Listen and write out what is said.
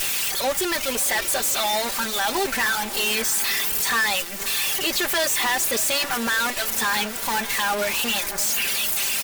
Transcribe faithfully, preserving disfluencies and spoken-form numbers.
ultimately sets us all on level ground is time. Each of us has the same amount of time on our hands.